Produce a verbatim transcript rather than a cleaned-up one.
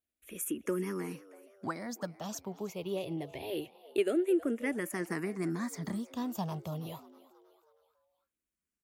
Cecito en L A. Where's the best pupusería in the Bay? ¿Y dónde encontrar la salsa verde más rica en San Antonio?